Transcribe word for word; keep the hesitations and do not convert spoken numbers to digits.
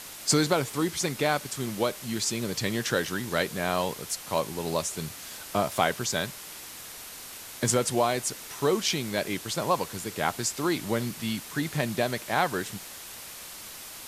So there's about a three percent gap between what you're seeing in the ten-year Treasury right now. Let's call it a little less than uh, five percent. And so that's why it's approaching that eight percent level, because the gap is three. When the pre-pandemic average